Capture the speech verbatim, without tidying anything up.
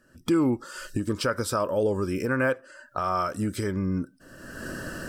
do. You can check us out all over the internet. Uh, you can